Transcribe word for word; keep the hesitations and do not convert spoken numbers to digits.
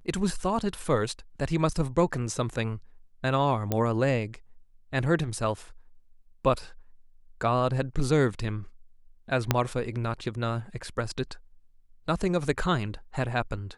It was thought at first that he must have broken something, an arm or a leg, and hurt himself, but God had preserved him, as Marfa Ignatyevna expressed it. Nothing of the kind had happened.